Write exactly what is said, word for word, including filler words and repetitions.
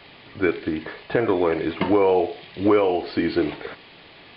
that the tenderloin is well, well seasoned.